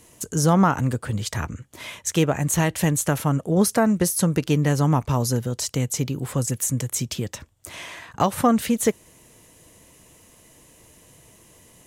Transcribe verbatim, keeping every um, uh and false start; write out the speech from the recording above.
Sommer angekündigt haben. Es gebe ein Zeitfenster von Ostern bis zum Beginn der Sommerpause, wird der C D U-Vorsitzende zitiert. Auch von Vize